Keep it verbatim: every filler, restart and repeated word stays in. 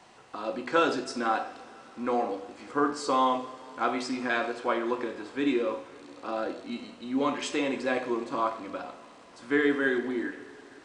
uh, because it's not normal. If you've heard the song, obviously you have, that's why you're looking at this video, uh, you, you understand exactly what I'm talking about. It's very, very weird.